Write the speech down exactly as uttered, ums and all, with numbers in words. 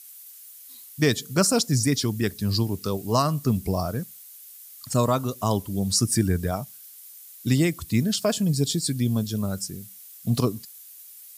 Deci, găsește zece obiecte în jurul tău la întâmplare sau roagă alt om să ți le dea, le iei cu tine și faci un exercițiu de imaginație.